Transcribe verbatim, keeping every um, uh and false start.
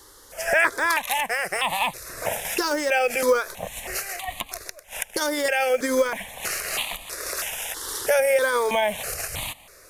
Go ahead on do what? Go ahead on do what? Go ahead on, man.